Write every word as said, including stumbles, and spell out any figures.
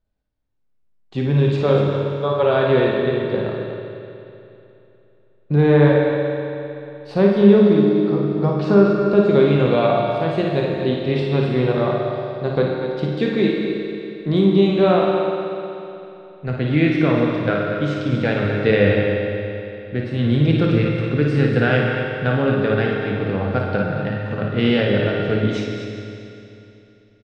自分の内側、内側からアイデアを入れるみたいな。で、最近よくか学者たちが言うのが、最先端で言ってる人たちが言うのが、なんか結局人間がなんか優越感を持ってた意識みたいなのって別に人間にとって特別じゃないなものではないっていうことが分かったんだよね。この エーアイ がなんかそういう意識